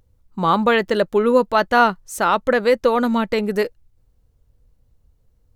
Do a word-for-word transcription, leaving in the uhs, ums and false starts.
மாம்பழத்துல புழுவ பாத்தா சாப்பிடவே தோண மாட்டேங்குது.